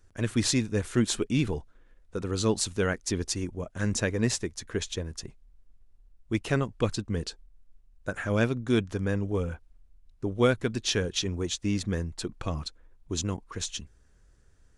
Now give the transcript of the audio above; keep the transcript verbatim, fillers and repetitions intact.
And if we see that their fruits were evil, that the results of their activity were antagonistic to Christianity, we cannot but admit that however good the men were, the work of the church in which these men took part was not Christian.